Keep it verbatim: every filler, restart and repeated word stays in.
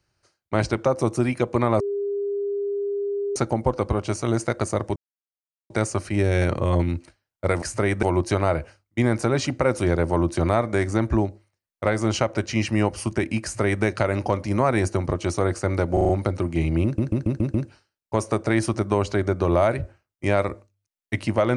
Mai așteptați o țărică până la se comportă procesele astea, că s-ar putea să fie um, revoluționare. Bineînțeles, și prețul e revoluționar. De exemplu, Ryzen șapte cinci mii opt sute X trei D, care în continuare este un procesor extrem de bun pentru gaming, costă trei sute douăzeci și trei de dolari, iar echivalentul